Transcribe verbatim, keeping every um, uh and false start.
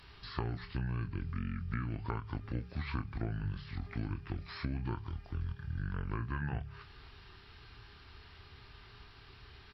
Saopšteno je da bi bilo kakav pokušaj promene strukture tog suda, kako je navedeno,